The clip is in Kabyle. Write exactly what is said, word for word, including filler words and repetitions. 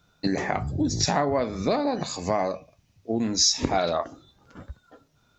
Lḥeqq ur tettɛawadeḍ ara lexbar ur nṣeḥḥa ara.